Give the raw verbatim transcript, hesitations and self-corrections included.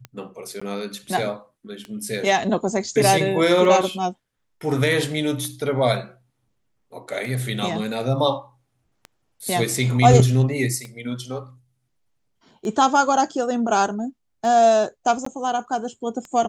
Não me pareceu nada de especial, não. Mas me disseste. Yeah, não consegues tirar cinco euros nada. Por dez minutos de trabalho. Ok, afinal yeah. não é nada mal. Se yeah. foi cinco minutos Olha, num dia e cinco minutos no outro. E estava agora aqui a lembrar-me, estavas uh, a falar há bocado das plataformas